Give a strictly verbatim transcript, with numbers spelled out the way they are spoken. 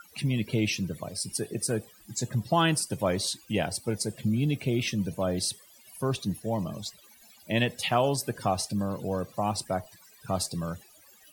communication device. It's a it's a it's a compliance device, yes, but it's a communication device first and foremost. And it tells the customer or a prospect customer